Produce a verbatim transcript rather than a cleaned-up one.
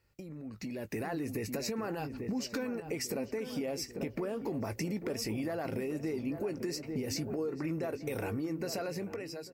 y multilaterales de esta semana buscan estrategias que puedan combatir y perseguir a las redes de delincuentes y así poder brindar herramientas a las empresas